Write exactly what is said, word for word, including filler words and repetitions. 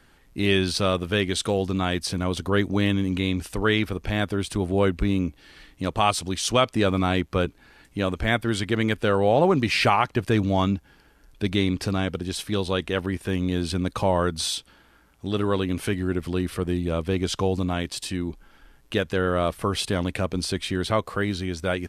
is uh, the Vegas Golden Knights, and that was a great win in Game Three for the Panthers to avoid being, you know, possibly swept the other night. But you know, the Panthers are giving it their all. I wouldn't be shocked if they won the game tonight, but it just feels like everything is in the cards, literally and figuratively, for the uh, Vegas Golden Knights to get their uh, first Stanley Cup in six years. How crazy is that? You